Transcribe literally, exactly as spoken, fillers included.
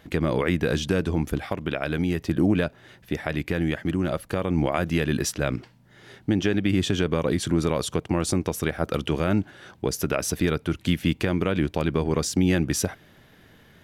كما أعيد أجدادهم في الحرب العالمية الأولى في حال كانوا يحملون أفكارا معادية للإسلام. من جانبه شجب رئيس الوزراء سكوت موريسون تصريحات أردوغان، واستدعى السفير التركي في كامبرا ليطالبه رسميا بسحب